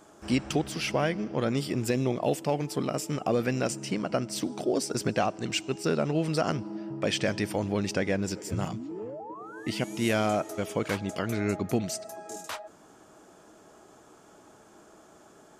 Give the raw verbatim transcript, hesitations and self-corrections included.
geht totzuschweigen oder nicht in Sendungen auftauchen zu lassen. Aber wenn das Thema dann zu groß ist mit der Abnehmspritze, dann rufen sie an bei Stern T V und wollen dich da gerne sitzen haben. Ich habe die ja erfolgreich in die Branche gebumst.